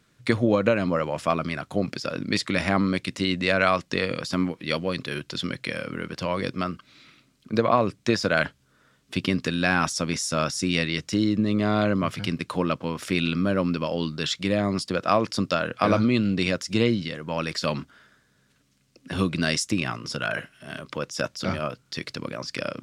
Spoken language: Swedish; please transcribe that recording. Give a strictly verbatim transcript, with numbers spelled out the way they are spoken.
mycket hårdare än vad det var för alla mina kompisar. Vi skulle hem mycket tidigare alltid. Sen, jag var inte ute så mycket överhuvudtaget. Men det var alltid sådär. Fick inte läsa vissa serietidningar. Man fick mm. inte kolla på filmer om det var åldersgräns. Du vet, allt sånt där. Alla ja. myndighetsgrejer var liksom huggna i sten sådär. På ett sätt som ja. jag tyckte var ganska